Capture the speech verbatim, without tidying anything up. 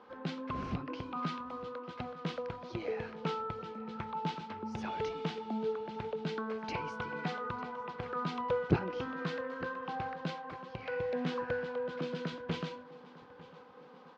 Funky. Yeah. Salty. Tasty. Punky. Yeah.